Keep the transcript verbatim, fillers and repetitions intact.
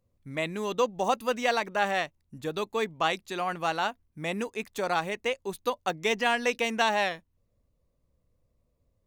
ਮੈਨੂੰ ਉਦੋਂ ਬਹੁਤ ਵਧੀਆ ਲੱਗਦਾ ਹੈ ਜਦੋਂ ਕੋਈ ਬਾਈਕ ਚਲਾਉਣ ਵਾਲਾ ਮੈਨੂੰ ਇੱਕ ਚੌਰਾਹੇ 'ਤੇ ਉਸ ਤੋਂ ਅੱਗੇ ਜਾਣ ਲਈ ਕਹਿੰਦਾ ਹੈ।